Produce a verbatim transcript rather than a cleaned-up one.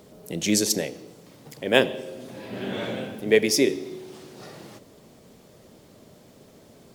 In Jesus' name, amen. Amen. You may be seated.